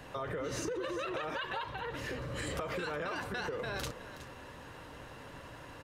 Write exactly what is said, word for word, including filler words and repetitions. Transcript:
Marcos, uh, how can I help you?